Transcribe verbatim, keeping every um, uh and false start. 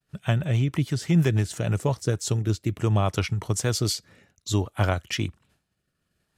ein erhebliches Hindernis für eine Fortsetzung des diplomatischen Prozesses, so Arakci.